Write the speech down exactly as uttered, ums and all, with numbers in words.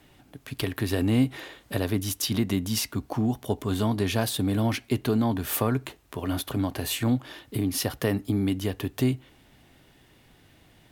Depuis quelques années, elle avait distillé des disques courts proposant déjà ce mélange étonnant de folk pour l'instrumentation et une certaine immédiateté,